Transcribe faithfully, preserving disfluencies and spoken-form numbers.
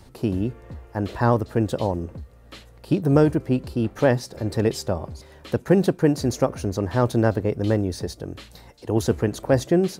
key and power the printer on. Keep the mode repeat key pressed until it starts. The printer prints instructions on how to navigate the menu system. It also prints questions